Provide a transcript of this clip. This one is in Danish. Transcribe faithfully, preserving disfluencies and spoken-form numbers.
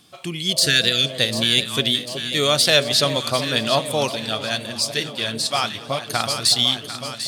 du lige tager det op, Danny, ikke? Fordi det er jo også her, at vi så må komme med en opfordring og være en anstændig og ansvarlig podcast og sige,